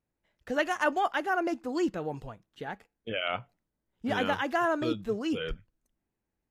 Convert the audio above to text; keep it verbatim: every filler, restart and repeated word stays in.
Because I got, I want, I gotta make the leap at one point, Jack. Yeah. Yeah, yeah. I got, I gotta make the leap.